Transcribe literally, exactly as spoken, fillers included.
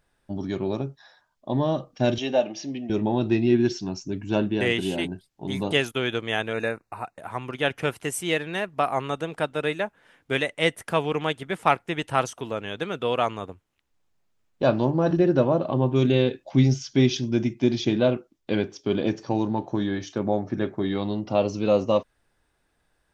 hamburger olarak. Ama tercih eder misin bilmiyorum ama deneyebilirsin aslında. Güzel bir yerdir Değişik. yani. Onu İlk da kez duydum yani öyle ha- hamburger köftesi yerine ba- anladığım kadarıyla böyle et kavurma gibi farklı bir tarz kullanıyor değil mi? Doğru anladım. ya normalleri de var ama böyle Queen Special dedikleri şeyler evet böyle et kavurma koyuyor işte bonfile koyuyor. Onun tarzı biraz daha